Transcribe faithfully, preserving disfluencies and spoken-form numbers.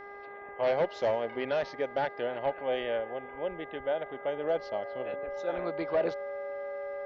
I hope so. It'd be nice to get back there, and hopefully uh, wouldn't, wouldn't be too bad if we play the Red Sox, would it? It certainly would be quite a